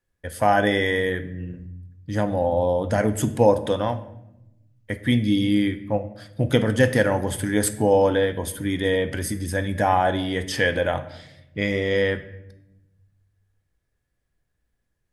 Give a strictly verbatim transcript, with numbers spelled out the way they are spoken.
e fare, mh, diciamo, dare un supporto, no? E quindi con- comunque i progetti erano costruire scuole, costruire presidi sanitari, eccetera. E